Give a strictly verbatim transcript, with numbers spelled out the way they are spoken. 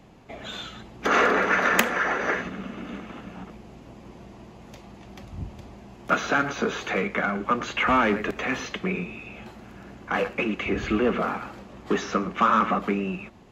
A census taker once tried to test me. I ate his liver with some fava beans.